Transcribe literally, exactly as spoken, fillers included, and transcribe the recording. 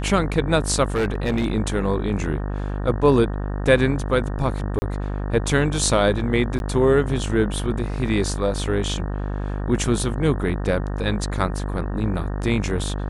Chunk had not suffered any internal injury. A bullet, deadened by the pocketbook, had turned aside and made the tour of his ribs with a hideous laceration, which was of no great depth and consequently not dangerous.